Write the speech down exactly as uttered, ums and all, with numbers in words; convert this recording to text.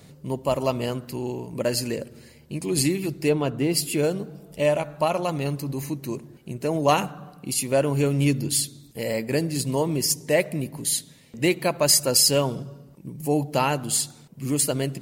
no parlamento brasileiro. Inclusive, o tema deste ano era Parlamento do Futuro. Então, lá estiveram reunidos é, grandes nomes técnicos de capacitação voltados justamente